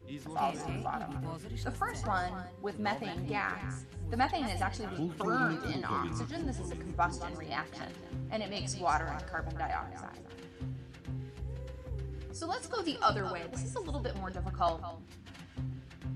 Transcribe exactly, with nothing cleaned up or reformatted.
The first one, with methane gas, the methane is actually being burned in oxygen. This is a combustion reaction, and it makes water and carbon dioxide. So let's go the other way. This is a little bit more difficult.